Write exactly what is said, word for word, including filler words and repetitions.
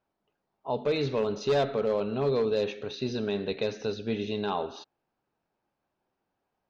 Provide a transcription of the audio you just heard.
El País Valencià, però, no gaudeix precisament d'aquestes virginals.